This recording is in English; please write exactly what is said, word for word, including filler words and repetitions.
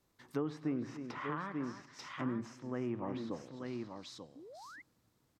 Those things tax and enslave our souls.